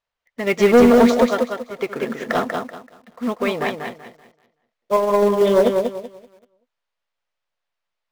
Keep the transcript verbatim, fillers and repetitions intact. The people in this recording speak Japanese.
なんか自分の推しとか出てくるんですか？この子いいな。